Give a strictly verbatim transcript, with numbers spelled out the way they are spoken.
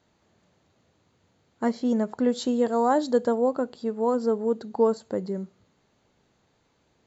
афина включи ералаш до того как его зовут господи